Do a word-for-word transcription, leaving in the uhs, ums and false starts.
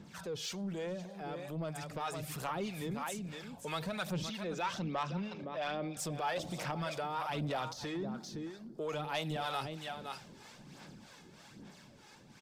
auf der Schule, äh, wo man sich quasi frei nimmt und man kann da verschiedene Sachen machen. Ähm, zum Beispiel kann man da ein Jahr chillen oder ein Jahr nach